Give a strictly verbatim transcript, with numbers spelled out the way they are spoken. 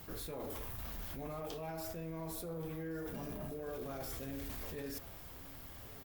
So, one last thing also here, one more last thing is